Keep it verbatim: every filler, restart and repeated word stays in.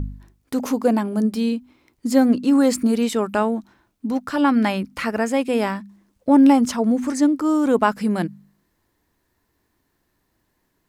दुखु गोनांमोन दि जों इउ एसनि रिसर्टआव बुक खालामनाय थाग्रा जायगाया अनलाइन सावमुफोरजों गोरोबाखैमोन।